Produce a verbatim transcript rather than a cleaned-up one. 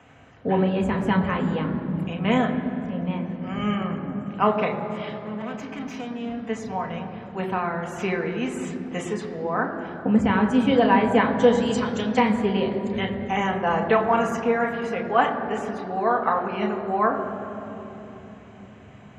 我们也想像他一样。Amen. Amen. Mm. Okay. We want to continue this morning with our series. This is war. 我们想要继续的来讲，这是一场征战系列。And, and uh, don't want to scare if you say, "What? This is war? Are we in a war?"